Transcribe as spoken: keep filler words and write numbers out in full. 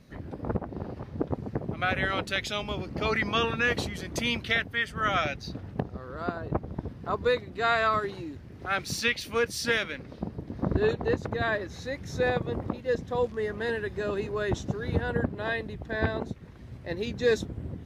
I'm out here on Texoma with Cody Mullinex using Team Catfish rods. All right. How big a guy are you? I'm six foot seven. Dude, this guy is six seven. He just told me a minute ago he weighs three hundred ninety pounds, and he just